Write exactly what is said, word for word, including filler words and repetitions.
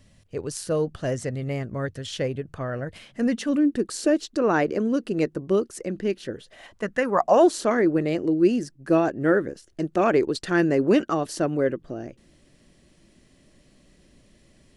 It was so pleasant in Aunt Martha's shaded parlor, and the children took such delight in looking at the books and pictures that they were all sorry when Aunt Louise got nervous and thought it was time they went off somewhere to play.